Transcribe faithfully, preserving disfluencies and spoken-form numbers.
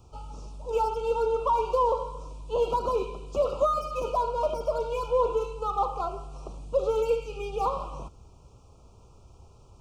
Я за него не пойду. И такой Чайковский со мной от этого не будет, но, Макар, пожалейте меня.